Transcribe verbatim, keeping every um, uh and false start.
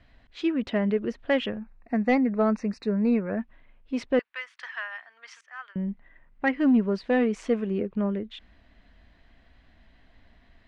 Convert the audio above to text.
She returned it with pleasure, and then, advancing still nearer, he spoke both to her and Missus Allen, by whom he was very civilly acknowledged.